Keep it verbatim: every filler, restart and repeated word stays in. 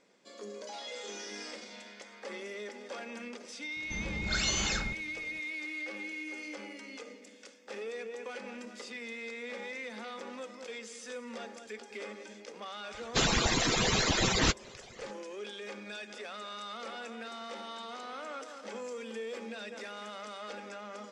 के मारो भूल न जाना, भूल न जाना।